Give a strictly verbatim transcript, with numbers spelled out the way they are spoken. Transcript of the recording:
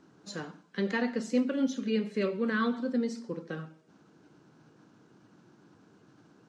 encara que sempre en solien fer alguna altra de més curta.